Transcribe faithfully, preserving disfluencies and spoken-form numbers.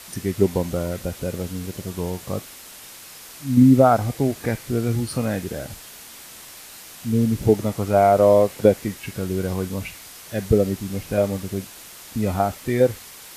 cikkek jobban be, betervezni ezeket a dolgokat. Mi várható kétezer-huszonegyre? Nőni fognak az árak, vetítsük előre, hogy most ebből, amit így most elmondok, hogy mi a háttér,